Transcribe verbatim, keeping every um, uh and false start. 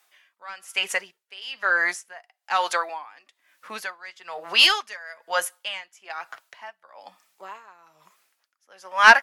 Ron states that he favors the Elder Wand, whose original wielder was Antioch Peveril. Wow. So there's a lot of